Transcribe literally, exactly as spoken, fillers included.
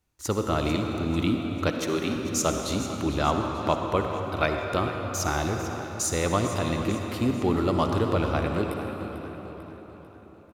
sub താലിയിൽ puri, kachori, sabzi, pulao, papad, raita, salad, sevai അല്ലെങ്കിൽ ഖീർ പോലുള്ള മധുരപലഹാരങ്ങൾ